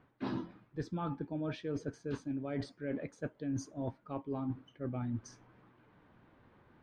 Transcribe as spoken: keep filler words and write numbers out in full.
This marked the commercial success and widespread acceptance of Kaplan turbines.